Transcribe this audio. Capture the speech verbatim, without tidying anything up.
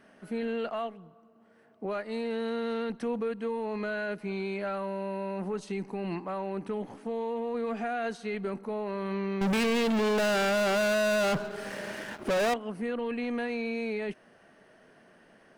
في الأرض وإن تبدوا ما في أنفسكم أو تخفوه يحاسبكم به الله فيغفر لمن يشاء